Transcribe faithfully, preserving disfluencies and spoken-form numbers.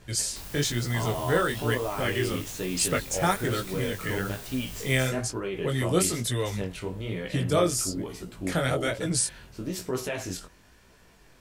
His issues, and he's a very great, like he's a spectacular communicator, and when you listen to him, he does kind of have that. Ins- so this process is